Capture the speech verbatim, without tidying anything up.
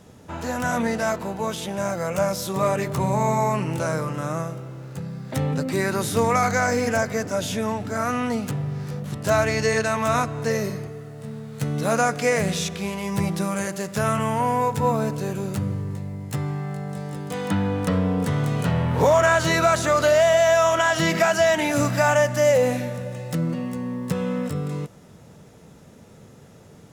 って涙こぼしながら座り込んだよな。だけど空が開けた瞬間に二人で黙って、ただ景色に見とれてたのを覚えてる。同じ場所で同じ風に吹かれて